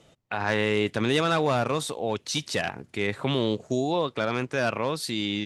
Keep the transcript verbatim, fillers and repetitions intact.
Ay, también le llaman agua de arroz o chicha, que es como un jugo claramente de arroz y